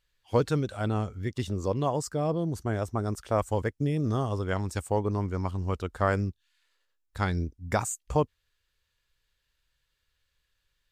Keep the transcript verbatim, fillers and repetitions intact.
Heute mit einer wirklichen Sonderausgabe, muss man ja erstmal ganz klar vorwegnehmen. Ne? Also wir haben uns ja vorgenommen, wir machen heute keinen kein Gastpod.